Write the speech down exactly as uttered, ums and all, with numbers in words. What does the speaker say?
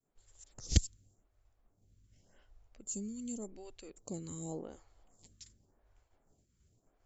почему не работают каналы